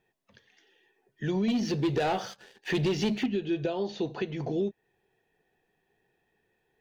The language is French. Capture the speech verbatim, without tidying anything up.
Louise Bédard fait des études de danse auprès du groupe